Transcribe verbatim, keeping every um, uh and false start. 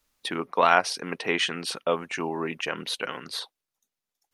to glass imitations of jewelry gemstones.